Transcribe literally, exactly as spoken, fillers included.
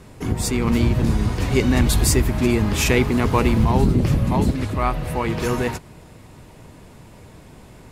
You see uneven, hitting them specifically and shaping your body, moulding, moulding the craft before you build it.